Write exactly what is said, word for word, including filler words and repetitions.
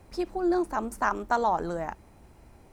พี่พูดเรื่องซ้ำๆตลอดเลยอะ